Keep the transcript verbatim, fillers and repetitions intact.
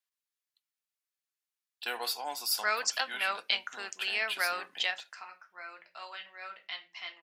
There was also some Roads of note include Leah Road, Jeff Cock Road, Owen Road, and Penn